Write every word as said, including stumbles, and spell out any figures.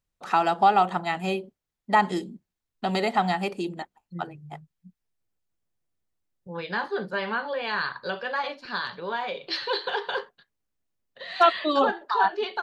เขาแล้วเพราะเราทำงานให้ด้านอื่น เราไม่ได้ทำงานให้ทีมนะอือะไรเงี้ย มโอ้ยน่าสนใจมากเลยอ่ะแล้วก็น่าอิจฉาด้วย ก็คือ คนคนที่ต